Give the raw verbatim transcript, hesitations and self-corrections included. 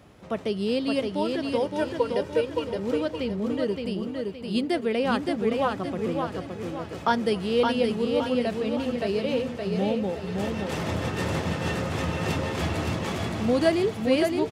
Alien போன்ற தோற்றம் கொண்ட பெண்ணின் உருவத்தை முன்னிறுத்தி இந்த விளையாட்டு விளையாடப்பட்டுள்ளது. அந்த ஏலியன் ஏலியன் பெண்ணின் பெயரே மோமோ. முதலில் Facebook